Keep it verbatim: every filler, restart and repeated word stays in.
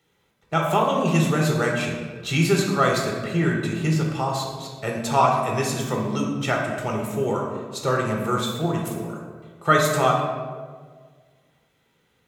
Now, following his resurrection, Jesus Christ appeared to his apostles and taught, and this is from Luke chapter twenty-four, starting at verse forty-four. Christ taught,